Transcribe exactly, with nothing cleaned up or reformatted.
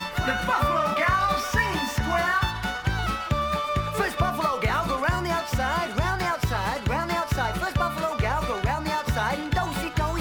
The Buffalo Gals sing square. First Buffalo Gal, go round the outside, round the outside, round the outside. First Buffalo Gal, go round the outside and do-si-do.